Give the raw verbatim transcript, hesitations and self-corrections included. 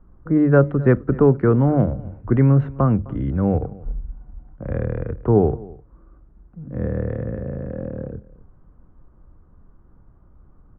入りだと ゼップ 東京のグリムスパンキーの、えー、と、え